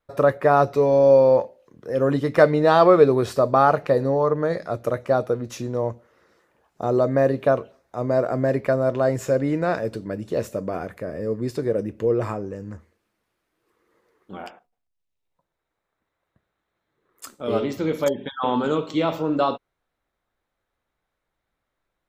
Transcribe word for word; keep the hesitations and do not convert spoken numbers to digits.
attraccato, ero lì che camminavo e vedo questa barca enorme attraccata vicino all'American Amer- American Airlines Arena e ho detto, ma di chi è sta barca? E ho visto che era di Paul Allen. Eh. Allora, E visto che fai il fenomeno, chi ha fondato